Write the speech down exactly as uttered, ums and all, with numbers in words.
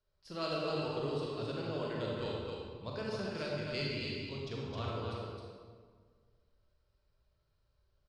సంవత్సరాలలో ఒకరోజు అదనంగా ఉండడంతో మకర సంక్రాంతి తేదీ కొంచెం మారవచ్చు.